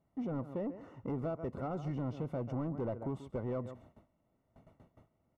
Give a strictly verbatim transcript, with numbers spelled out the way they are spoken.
juge en fait, Eva Petras, juge en chef adjointe de la Cour supérieure du